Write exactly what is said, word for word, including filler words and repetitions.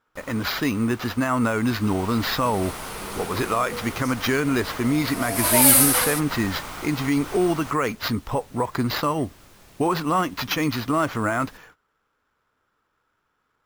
in the scene that is now known as Northern Soul. What was it like to become a journalist for music magazines in the seventies, interviewing all the greats in pop, rock and soul? What was it like to change his life around